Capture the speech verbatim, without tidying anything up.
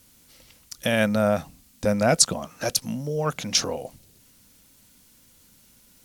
And uh, then that's gone. That's more control.